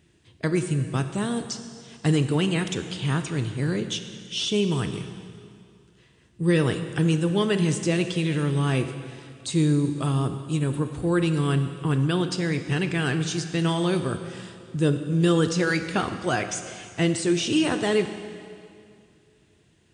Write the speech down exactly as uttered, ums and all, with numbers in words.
Everything but that? And then going after Catherine Herridge? Shame on you. Really. I mean, the woman has dedicated her life to, uh, you know, reporting on, on military Pentagon. I mean, she's been all over the military complex. And so she had that